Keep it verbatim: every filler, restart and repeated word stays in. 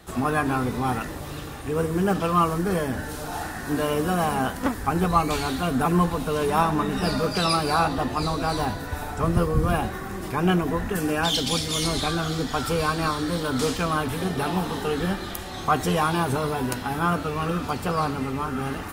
மோதியாண்டானுடைய குமாரன். இவருக்கு முன்ன பெருமாள் வந்து இந்த இதில் பஞ்சபாண்டவர்கிட்ட தர்மபுரத்தில் யாகம் பண்ணிட்டு துட்டெல்லாம் யாகத்தை பண்ண விட்டாத சொந்த குழுவை கண்ணனை கூப்பிட்டு இந்த யாகத்தை பூர்த்தி பண்ண கண்ணன் வந்து பச்சை யானையாக வந்து இந்த துட்டெல்லாம் ஆக்கிட்டு தர்மபுரத்துக்கு பச்சை யானையாக சொல்கிறாங்க. அதனால் பெருமாளுக்கு பச்சை வாரண பெருமாள் பேர்.